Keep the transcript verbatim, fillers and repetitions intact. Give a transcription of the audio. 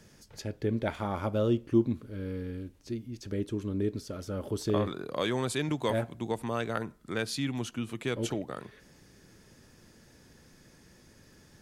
tage dem, der har, har været i klubben øh, til, tilbage i to tusind nitten, så altså José... Og, og Jonas, inden du går, ja. du går for meget i gang, lad os sige, du må skyde forkert okay. to gange.